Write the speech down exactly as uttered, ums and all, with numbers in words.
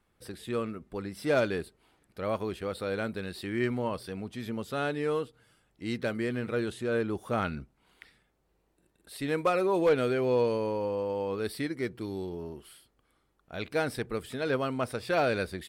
sección policiales, trabajo que llevas adelante en el civismo hace muchísimos años y también en Radio Ciudad de Luján. Sin embargo, bueno, debo decir que tus alcances profesionales van más allá de la sección